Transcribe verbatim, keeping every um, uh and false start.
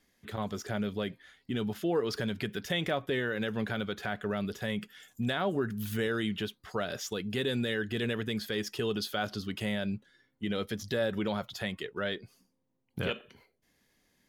comp is kind of like, you know, before it was kind of get the tank out there and everyone kind of attack around the tank. Now we're very just press, like get in there, get in everything's face, kill it as fast as we can. You know, if it's dead, we don't have to tank it, right? Yep. yep.